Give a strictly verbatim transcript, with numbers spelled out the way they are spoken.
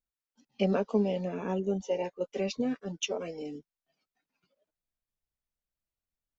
Emakumeen ahalduntzerako tresna, antsoainen.